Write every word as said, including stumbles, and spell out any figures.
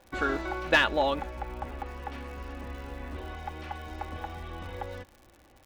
for that long.